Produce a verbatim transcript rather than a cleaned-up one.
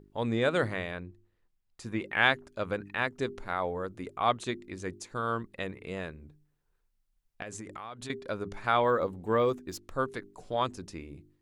On the other hand, to the act of an active power, the object is a term and end. As the object of the power of growth is perfect quantity,